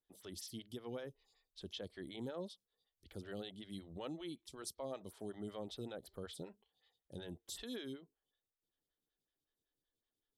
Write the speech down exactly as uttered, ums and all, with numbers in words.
monthly seed giveaway. So check your emails, because we're only going to give you one week to respond before we move on to the next person. And then two,